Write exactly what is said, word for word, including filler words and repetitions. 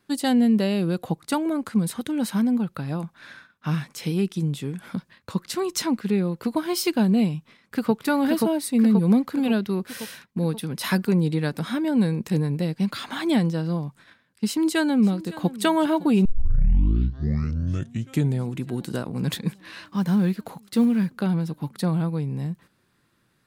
나쁘지 않는데 왜 걱정만큼은 서둘러서 하는 걸까요? 아, 제 얘기인 줄. 걱정이 참 그래요. 그거 한 시간에 그 걱정을 그 해소할 거, 수 있는 그 요만큼이라도 그 뭐 좀 작은 일이라도 하면은 되는데 그냥 가만히 앉아서 심지어는 막 심지어는 걱정을 막 하고 있... 있겠네요. 우리 모두 다 오늘은. 아, 난 왜 이렇게 걱정을 할까 하면서 걱정을 하고 있는